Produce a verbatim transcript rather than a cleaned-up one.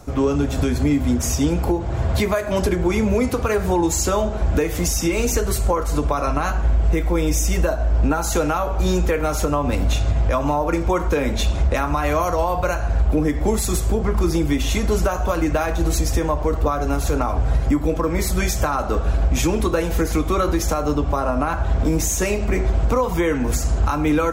do ano de dois mil e vinte e cinco, que vai contribuir muito para a evolução da eficiência dos portos do Paraná, reconhecida nacional e internacionalmente. É uma obra importante, é a maior obra com recursos públicos investidos da atualidade do sistema portuário nacional. E o compromisso do Estado, junto da infraestrutura do Estado do Paraná, em sempre provermos a melhor